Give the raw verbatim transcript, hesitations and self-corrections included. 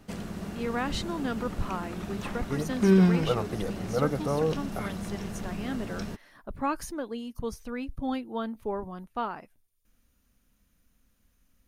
The irrational number pi, which represents the ratio between a circle's circumference and its diameter, approximately equals three point one four one five.